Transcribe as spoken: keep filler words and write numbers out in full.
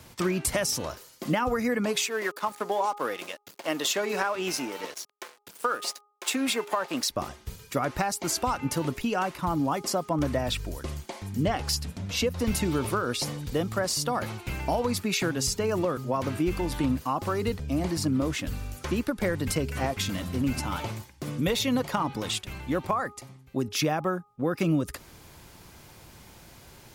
three Tesla. Now we're here to make sure you're comfortable operating it and to show you how easy it is. First, choose your parking spot. Drive past the spot until the P icon lights up on the dashboard. Next, shift into reverse, then press start. Always be sure to stay alert while the vehicle is being operated and is in motion. Be prepared to take action at any time. Mission accomplished. You're parked with Jabber, working with